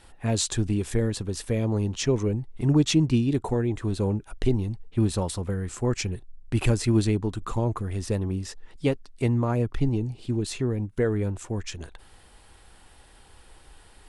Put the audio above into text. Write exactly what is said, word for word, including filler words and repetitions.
as to the affairs of his family and children, in which indeed, according to his own opinion, he was also very fortunate, because he was able to conquer his enemies, yet, in my opinion, he was herein very unfortunate.